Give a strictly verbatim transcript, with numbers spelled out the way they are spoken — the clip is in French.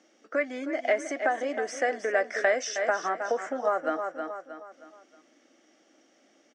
Colline est séparée de celle de la Crèche par un profond ravin.